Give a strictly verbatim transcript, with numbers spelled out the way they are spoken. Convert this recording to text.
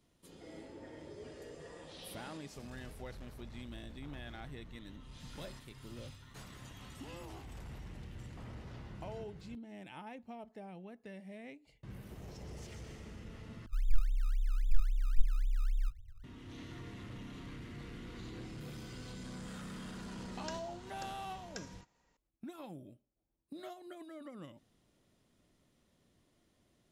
Finally, some reinforcements for G-Man. G-Man out here getting butt kicked. Look. Oh, G-Man eye popped out. What the heck? Oh, no. No. No, no, no, no, no.